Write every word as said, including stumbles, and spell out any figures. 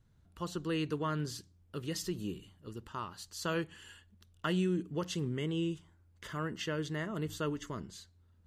possibly the ones of yesteryear, of the past. So are you watching many current shows now? And if so, which ones?